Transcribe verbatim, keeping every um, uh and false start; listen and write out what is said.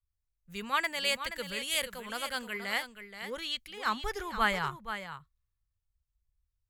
விமான நிலையத்துக்கு வெளியே இருக்க உணவகங்கள்ல ஒரு இட்லி ஐம்பது ரூபாயா?